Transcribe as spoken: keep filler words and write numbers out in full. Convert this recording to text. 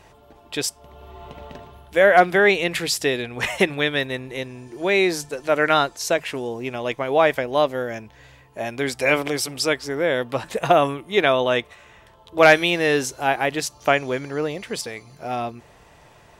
just very, I'm very interested in in women in in ways that, that are not sexual. You know, like my wife, I love her, and and there's definitely some sexy there. But um, you know, like what I mean is, I, I just find women really interesting. Um,